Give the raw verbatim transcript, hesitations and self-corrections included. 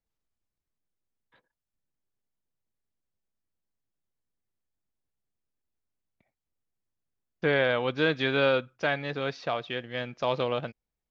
对，我真的觉得在那所小学里面遭受了很